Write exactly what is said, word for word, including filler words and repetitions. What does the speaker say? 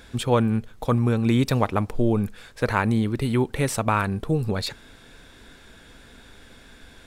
ชนคนเมืองลี้จังหวัดลำพูนสถานีวิทยุเทศบาลทุ่งหัวช้าง